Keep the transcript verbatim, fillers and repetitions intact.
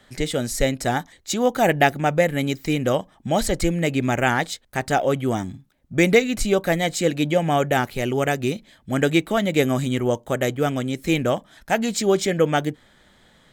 Rehabilitation Center chiwo kar dak maber ne nyithindo mosetimnegi marach kata ojwang'. Bende gitiyo kanyachiel gi joma odak e alworagi mondo gikony e geng'o hinyruok koda jwang'o nyithindo ka gichiwo chenro mag